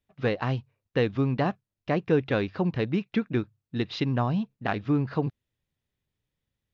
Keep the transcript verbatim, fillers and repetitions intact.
Về ai? Tề Vương đáp, cái cơ trời không thể biết trước được. Lịch Sinh nói, đại vương không